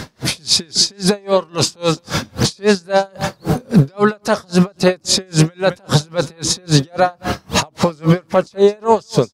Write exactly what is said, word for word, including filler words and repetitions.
siz, siz de yorulusunuz, siz de devlete hizmet etsiz, millete hizmet etsiz yere hafızı bir parça yeri olsun.